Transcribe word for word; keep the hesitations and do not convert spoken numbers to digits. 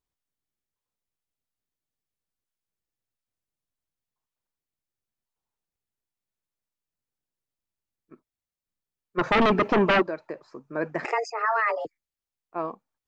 مفعول البيكنج باودر تقصد، ما بتدخلش هوا عليها. اه